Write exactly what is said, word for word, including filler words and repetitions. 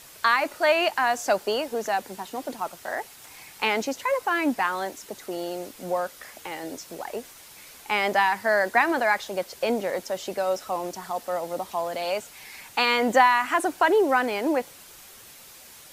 I play uh, Sophie, who's a professional photographer, and she's trying to find balance between work and life. And uh, her grandmother actually gets injured, so she goes home to help her over the holidays, and uh, has a funny run-in with